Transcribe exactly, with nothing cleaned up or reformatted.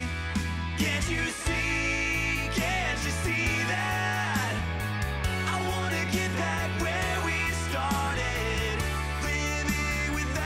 Can't you see, can't you see that I wanna get back where we started, living with